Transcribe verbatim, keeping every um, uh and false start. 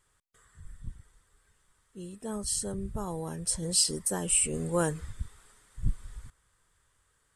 一到申报完成时再询问